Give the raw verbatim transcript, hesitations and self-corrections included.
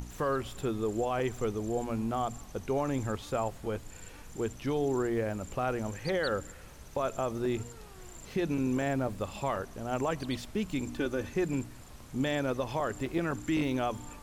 refers to the wife or the woman not adorning herself with, with jewelry and a plaiting of hair, but of the hidden man of the heart. And I'd like to be speaking to the hidden man of the heart, the inner being of